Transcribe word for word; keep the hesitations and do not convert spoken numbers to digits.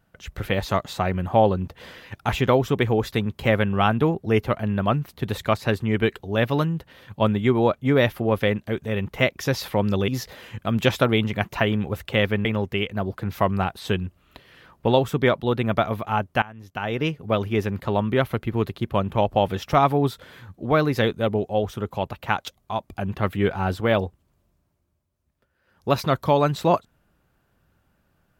Professor Simon Holland. I should also be hosting Kevin Randall later in the month to discuss his new book Leveland on the U F O event out there in Texas from the Lays. I'm just arranging a time with Kevin, final date, and I will confirm that soon. We'll also be uploading a bit of a Dan's diary while he is in Colombia for people to keep on top of his travels. While he's out there, we'll also record a catch-up interview as well. Listener call-in slot.